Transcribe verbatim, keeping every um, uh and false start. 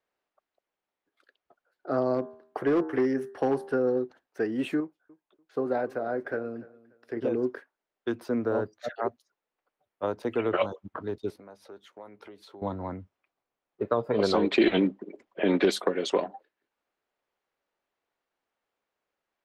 Uh, could you please post uh, the issue so that I can take yes. a look? It's in the oh, chat. Uh, take a look at my latest message, one three two one one. It's also in the note in, in Discord as well.